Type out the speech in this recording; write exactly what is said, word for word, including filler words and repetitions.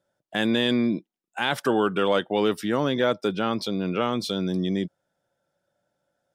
And then afterward, they're like, well, if you only got the Johnson and Johnson, then you need